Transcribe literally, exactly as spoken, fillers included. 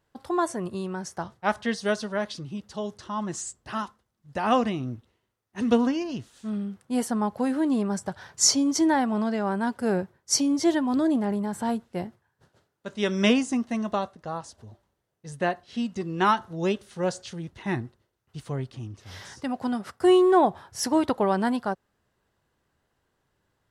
トマスに言いました。After his resurrection, he told Thomas, stop doubting and believe. うん、イエス様はこういうふうに言いました。信じないものではなく、信じるものになりなさいって。But the amazing thing about the gospel is that he did not wait for us to repent before he came to us. でもこの福音のすごいところは何か。